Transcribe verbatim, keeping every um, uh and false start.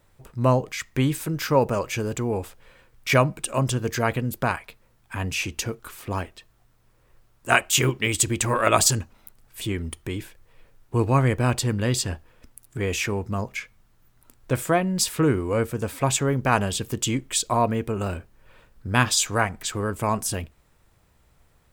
Mulch, Beef and Trollbelcher the dwarf jumped onto the dragon's back, and she took flight. "That Tute needs to be taught a lesson," fumed Beef. "We'll worry about him later," reassured Mulch. The friends flew over the fluttering banners of the Duke's army below. Mass ranks were advancing.